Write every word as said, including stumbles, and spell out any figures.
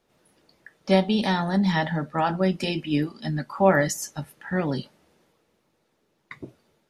Debbie Allen had her Broadway debut in the chorus of "Purlie".